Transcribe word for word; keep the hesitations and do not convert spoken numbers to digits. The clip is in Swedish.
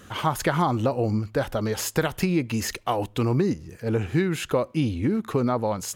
ska handla om detta med strategisk autonomi. Eller hur ska E U kunna vara en